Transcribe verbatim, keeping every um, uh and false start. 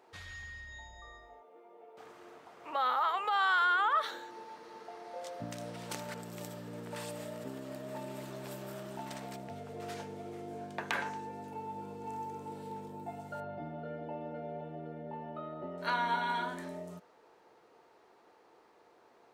Mama! Uh...